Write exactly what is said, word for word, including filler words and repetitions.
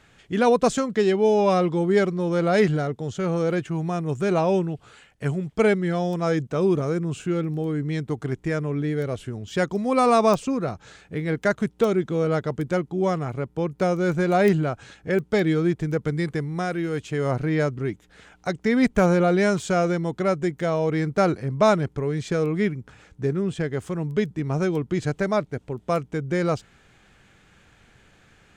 Y la votación que llevó al gobierno de la isla, al Consejo de Derechos Humanos de la ONU, es un premio a una dictadura, denunció el movimiento Cristiano Liberación. Se acumula la basura en el casco histórico de la capital cubana, reporta desde la isla el periodista independiente Mario Echevarría Drick. Activistas de la Alianza Democrática Oriental en Banes, provincia de Holguín, denuncian que fueron víctimas de golpiza este martes por parte de las